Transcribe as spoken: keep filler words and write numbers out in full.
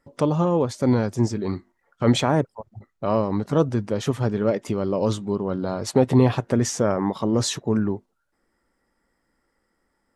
ابطلها واستنى تنزل انمي. فمش عارف والله. اه متردد اشوفها دلوقتي ولا اصبر، ولا سمعت ان هي حتى لسه ما خلصش كله.